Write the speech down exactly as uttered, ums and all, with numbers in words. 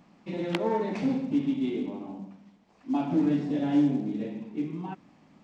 L'errore tutti ti devono, ma tu resterai umile e mai